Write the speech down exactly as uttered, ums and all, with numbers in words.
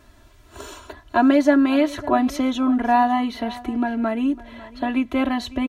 A més a més, quan s'és honrada i s'estima el marit, se li té respecte